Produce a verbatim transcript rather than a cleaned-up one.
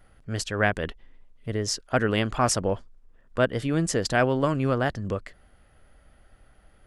Mister Rabbit, it is utterly impossible. But if you insist I will loan you a Latin book."